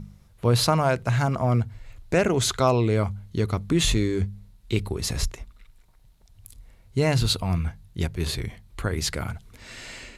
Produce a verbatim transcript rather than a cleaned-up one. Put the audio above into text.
Voisi sanoa, että hän on peruskallio, joka pysyy ikuisesti. Jeesus on ja pysyy. Praise God.